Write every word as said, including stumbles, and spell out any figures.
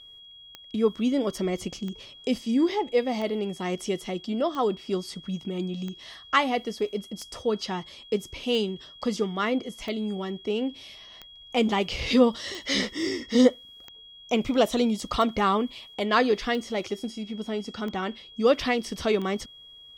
your breathing automatically. If you have ever had an anxiety attack, you know how it feels to breathe manually. I had this way. It's it's torture. It's pain because your mind is telling you one thing, and like you're, and people are telling you to calm down, and now you're trying to like listen to people telling you to calm down. You're trying to tell your mind to,